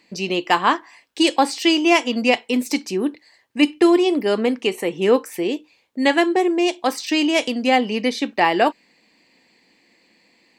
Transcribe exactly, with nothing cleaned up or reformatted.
जी ने कहा कि Australia India institute Victorian government के सहयोग से नवंबर में ऑस्ट्रेलिया इंडिया लीडरशिप डायलॉग